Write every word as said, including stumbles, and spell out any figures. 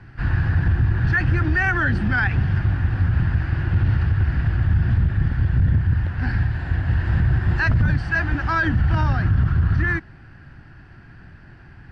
Check your mirrors, mate. Echo seven oh five.